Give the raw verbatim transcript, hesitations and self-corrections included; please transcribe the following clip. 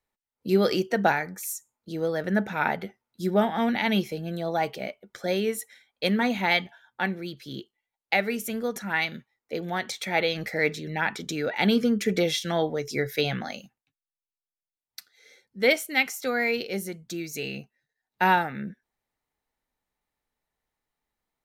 You will eat the bugs. You will live in the pod. You won't own anything and you'll like it. It plays in my head on repeat every single time they want to try to encourage you not to do anything traditional with your family. This next story is a doozy. Um,